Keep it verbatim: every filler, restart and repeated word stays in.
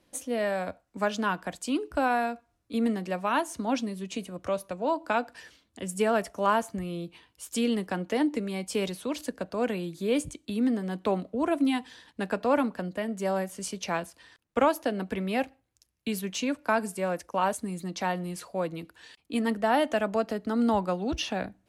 Если важна картинка, именно для вас можно изучить вопрос того, как сделать классный, стильный контент, имея те ресурсы, которые есть именно на том уровне, на котором контент делается сейчас. Просто, например, изучив, как сделать классный изначальный исходник. Иногда это работает намного лучше,